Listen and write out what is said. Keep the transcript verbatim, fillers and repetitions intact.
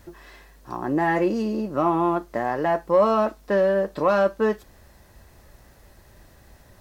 En arrivant à la porte, trois petits